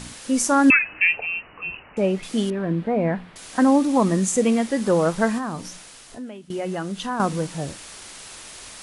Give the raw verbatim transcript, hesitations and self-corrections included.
He saw nothing save here and there an old woman sitting at the door of her house, and maybe a young child with her.